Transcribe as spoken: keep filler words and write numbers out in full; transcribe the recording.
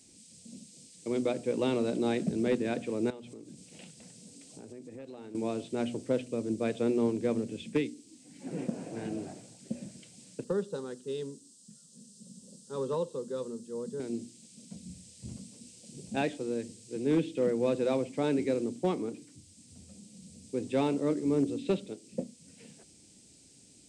I went back to Atlanta that night and made the actual announcement. I think the headline was, National Press Club invites unknown governor to speak. And the first time I came, I was also governor of Georgia, and actually the, the news story was that I was trying to get an appointment with John Ehrlichman's assistant.